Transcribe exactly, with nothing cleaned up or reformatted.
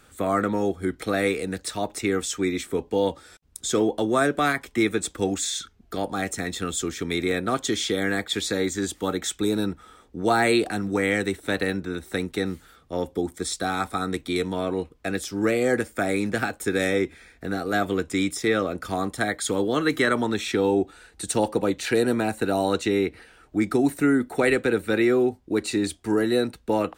Värnamo, who play in the top tier of Swedish football. So a while back, David's posts got my attention on social media, not just sharing exercises, but explaining why and where they fit into the thinking of both the staff and the game model. And it's rare to find that today in that level of detail and context. So I wanted to get him on the show to talk about training methodology. We go through quite a bit of video, which is brilliant, but